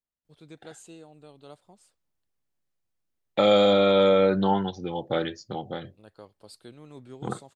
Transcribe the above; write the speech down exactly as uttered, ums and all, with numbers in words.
Pour te déplacer en dehors de la France? Euh, non, non, ça devrait pas aller, ça devrait pas aller. D'accord, parce que nous, nos bureaux Ouais. sont